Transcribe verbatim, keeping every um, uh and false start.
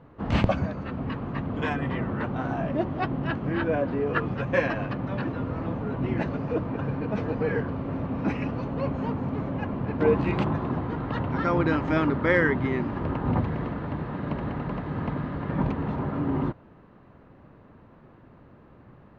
That ain't right. Whose idea was that? I was running over a deer. Over there. Reggie, I thought we done found a bear again.